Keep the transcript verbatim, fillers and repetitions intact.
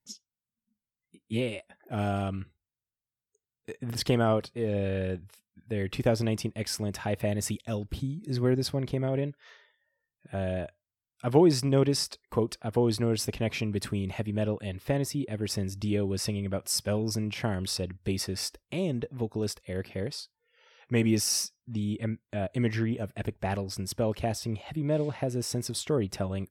yeah. Um, this came out, uh, their two thousand nineteen Excellent High Fantasy L P is where this one came out in. Uh, I've always noticed, quote, I've always noticed the connection between heavy metal and fantasy ever since Dio was singing about spells and charms, said bassist and vocalist Eric Harris. Maybe it's the uh, imagery of epic battles and spell casting. Heavy metal has a sense of storytelling